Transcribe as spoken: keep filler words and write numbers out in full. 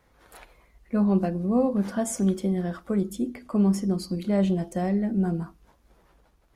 Laurent Gbagbo retrace son itinéraire politique, commencé dans son village natal, Mama.